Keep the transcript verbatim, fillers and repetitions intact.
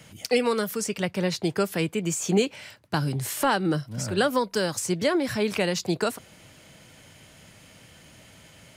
Et mon info, c'est que la Kalachnikov a été dessinée par une femme. Parce que l'inventeur, c'est bien Mikhail Kalachnikov.